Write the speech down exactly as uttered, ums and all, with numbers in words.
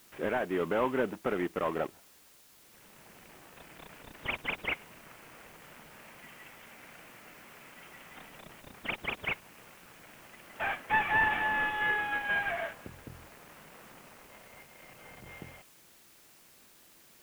Radio Beograd, prvi program.